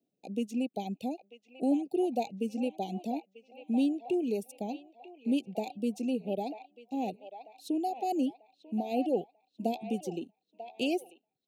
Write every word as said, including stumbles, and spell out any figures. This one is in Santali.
ᱵᱤᱡᱽᱞᱤ ᱯᱟᱱᱛᱷᱟ, ᱩᱢᱠᱨᱩ ᱫᱟᱜ ᱵᱤᱡᱽᱞᱤ ᱯᱟᱱᱛᱷᱟ, ᱢᱤᱱᱴᱩ ᱞᱮᱥᱠᱟ ᱢᱤᱫ ᱫᱟᱜ ᱵᱤᱡᱽᱞᱤ ᱦᱚᱨᱟ ᱟᱨ ᱥᱩᱱᱟᱯᱟᱱᱤ ᱢᱟᱭᱨᱳ ᱫᱟᱜ ᱵᱤᱡᱽᱞᱤ᱾ ᱮᱥ